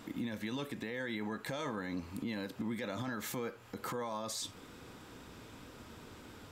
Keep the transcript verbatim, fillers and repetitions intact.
You know, if you look at the area we're covering, you know, it's, we got a hundred foot across,